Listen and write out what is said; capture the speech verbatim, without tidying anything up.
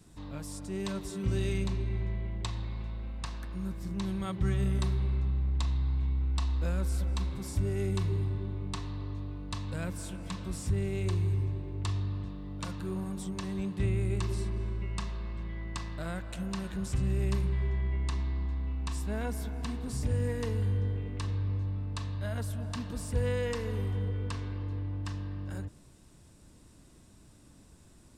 I stay out too late, nothing in my brain. That's what people say, that's what people say. I go on too many dates, I can't make them stay. 'Cause that's what people say, that's what people say.